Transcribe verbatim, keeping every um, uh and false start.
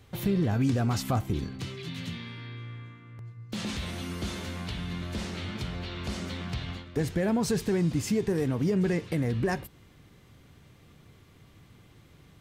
Hace la vida más fácil. Te esperamos este veintisiete de noviembre en el Black